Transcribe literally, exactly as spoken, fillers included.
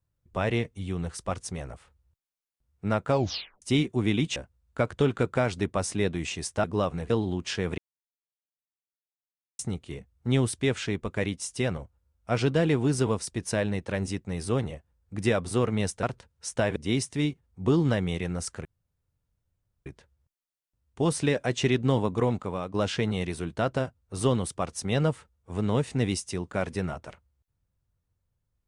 паре юных спортсменов. Нокаутей увеличится, как только каждый последующий ста главных лучшее время. Участники, не успевшие покорить стену, ожидали вызова в специальной транзитной зоне, где обзор мест старт ставит действий был намеренно скрыт. После очередного громкого оглашения результата зону спортсменов вновь навестил координатор.